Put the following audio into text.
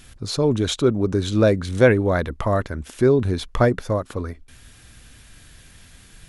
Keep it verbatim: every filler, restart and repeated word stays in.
The soldier stood with his legs very wide apart and filled his pipe thoughtfully.